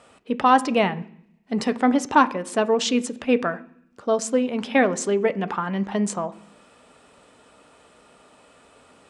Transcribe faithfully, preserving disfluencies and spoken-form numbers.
He paused again, and took from his pocket several sheets of paper, closely and carelessly written upon in pencil.